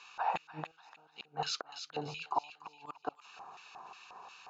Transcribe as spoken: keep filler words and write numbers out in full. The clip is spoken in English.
happiness in his garden he called over the